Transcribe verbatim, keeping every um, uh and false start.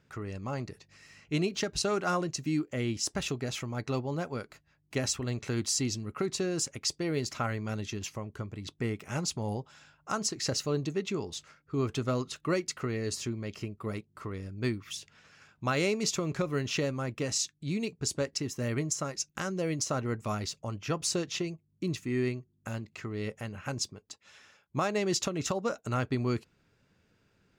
career-minded. In each episode, I'll interview a special guest from my global network. Guests will include seasoned recruiters, experienced hiring managers from companies big and small, and successful individuals who have developed great careers through making great career moves. My aim is to uncover and share my guests' unique perspectives, their insights, and their insider advice on job searching, interviewing, and career enhancement. My name is Tony Talbot, and I've been working